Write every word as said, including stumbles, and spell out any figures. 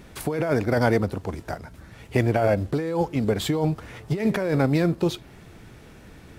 fuera del gran área metropolitana. Generará empleo, inversión y encadenamientos